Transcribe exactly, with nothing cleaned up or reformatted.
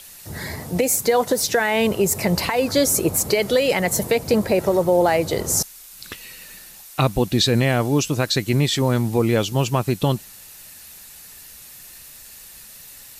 This Delta strain is contagious, it's deadly and it's affecting people of all ages. Από τις εννέα Αυγούστου θα ξεκινήσει ο εμβολιασμός μαθητών